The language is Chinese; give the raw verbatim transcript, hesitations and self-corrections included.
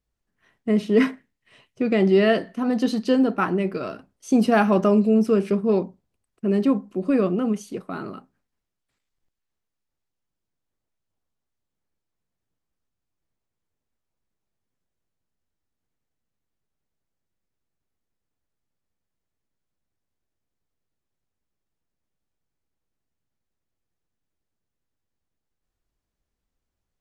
但是就感觉他们就是真的把那个兴趣爱好当工作之后，可能就不会有那么喜欢了。